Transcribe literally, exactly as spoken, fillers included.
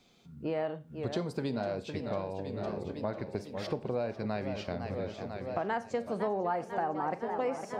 Jer, jer, po čemu ste vi najjači kao marketplace? Što prodajete najviše? Pa nas često zovu lifestyle marketplace,